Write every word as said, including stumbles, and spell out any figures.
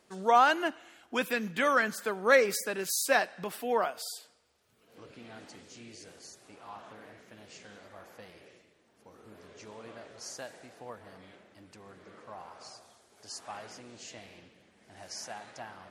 Run with endurance the race that is set before us. Looking unto Jesus, the author and finisher of our faith, for who the joy that was set before him endured the cross, despising the shame, and has sat down